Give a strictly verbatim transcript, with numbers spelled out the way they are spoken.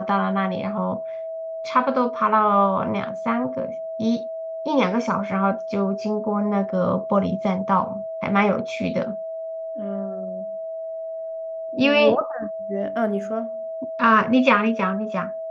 到了那里，然后差不多爬了两三个一一两个小时，然后就经过那个玻璃栈道，还蛮有趣的。嗯，因为我感觉，啊，你说。啊，你讲，你讲，你讲。